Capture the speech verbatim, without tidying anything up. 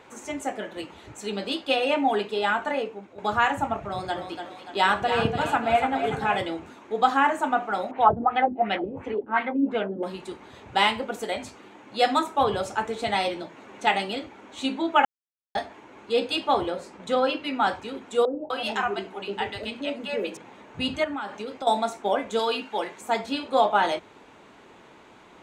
Assistant secretary Shrimati K M മോളിക്ക് യാത്രയയപ്പും ഉപഹാര സമർപ്പണവും നടത്തി. യാത്രയയപ്പ് സമ്മേളന ഉദ്ഘാടനവും ഉപഹാര സമർപ്പണവും Kothamangalam M L A Shri Antony John നിർവഹിച്ചു. ബാങ്ക് പ്രസിഡന്റ് എം എസ് പൗലോസ് അധ്യക്ഷനായിരുന്നു. ചടങ്ങിൽ ഷിബു പട A T Paulose, Joy P Mathew, Joy Arambankudi, advocate M K Vijay, Peter Mathew, Thomas Paul, Joy Paul, Sajeev Gopalan,